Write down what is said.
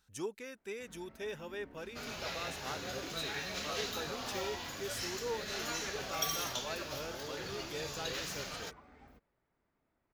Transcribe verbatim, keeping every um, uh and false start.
જો કે તે જૂથે હવે ફરીથી તપાસ હાથ ધરી છે અને કહ્યું છે કે સૂરો અને યોગ્ય તાલના હવાઈ ઘર બંને ગેરકાયદેસર છે.